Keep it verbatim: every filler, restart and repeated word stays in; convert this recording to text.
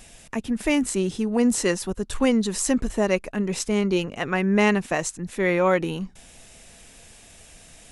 I can fancy he winces with a twinge of sympathetic understanding at my manifest inferiority.